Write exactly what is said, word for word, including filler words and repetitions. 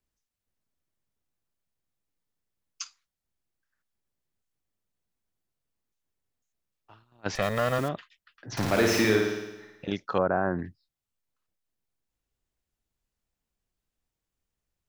O sea, no, no, no. Son parecidos. El Corán.